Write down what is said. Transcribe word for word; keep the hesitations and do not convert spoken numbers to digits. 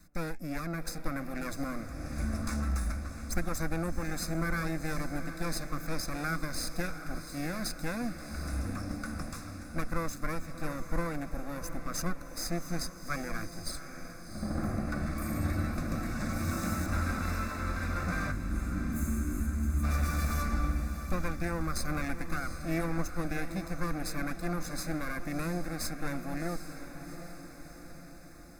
και η άναξη των εμβολιασμών. Στην Κωνσταντινούπολη σήμερα οι διερευνητικές επαφές Ελλάδας και Τουρκίας και νεκρός βρέθηκε ο πρώην υπουργός του Πασόκ, Σύφης Βαλιράκης. Το δελτίο μας αναλυτικά. Η Ομοσπονδιακή Κυβέρνηση ανακοίνωσε σήμερα την έγκριση του εμβολίου